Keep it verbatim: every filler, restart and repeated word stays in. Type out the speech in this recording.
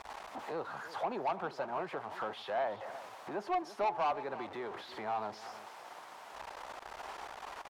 Ew, twenty-one percent ownership of Crochet. This one's still probably going to be duped, to be honest.